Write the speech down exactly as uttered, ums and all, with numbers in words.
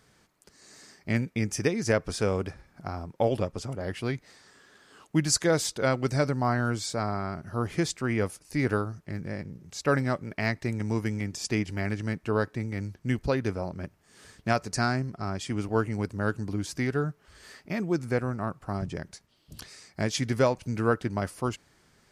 And in today's episode, um, old episode actually, we discussed uh, with Heather Myers uh, her history of theater and, and starting out in acting and moving into stage management, directing, and new play development. Now, at the time, uh, she was working with American Blues Theater and with Veteran Art Project. Uh, she developed and directed my first